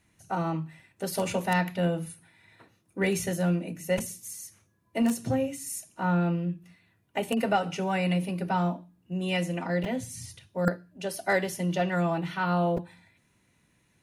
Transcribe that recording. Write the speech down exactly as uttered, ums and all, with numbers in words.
Um, the social fact of racism exists in this place. Um, I think about joy, and I think about me as an artist, or just artists in general, and how